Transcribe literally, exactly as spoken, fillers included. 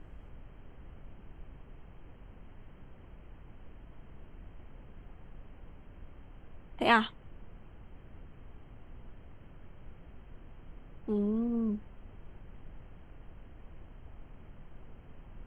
Thế à? Ừm.